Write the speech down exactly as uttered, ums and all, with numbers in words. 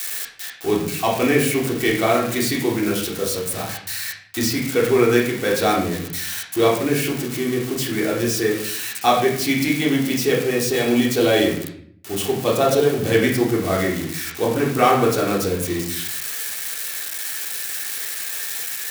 वो अपने सुख के कारण किसी को भी नष्ट कर सकता है। किसी कठोर हृदय की पहचान है तो अपने सुख के लिए कुछ भी, अब जैसे आप एक चींटी के भी पीछे अपने ऐसे उंगली चलाइए, उसको पता चले भयभीत होकर भागेगी, वो अपने प्राण बचाना चाहती है।